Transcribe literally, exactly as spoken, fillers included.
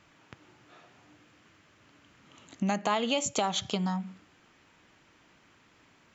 наталья стяжкина